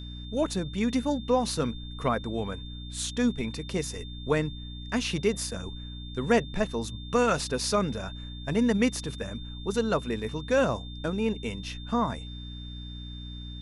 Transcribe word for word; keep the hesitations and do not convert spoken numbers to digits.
"What a beautiful blossom!" cried the woman, stooping to kiss it, when, as she did so, the red petals burst asunder, and in the midst of them was a lovely little girl, only an inch high.